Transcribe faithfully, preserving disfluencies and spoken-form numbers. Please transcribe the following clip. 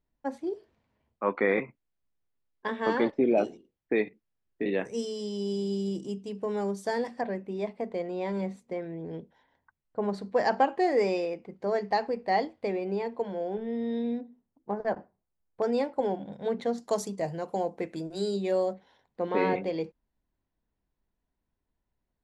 así. Ok, ok, Ajá, sí, las, y, sí, sí, ya. y, y tipo me gustaban las carretillas que tenían este, mm, como supue- aparte de, de todo el taco y tal, te venía como un, o sea, ponían como muchas cositas, ¿no? Como pepinillo, tomate, Sí,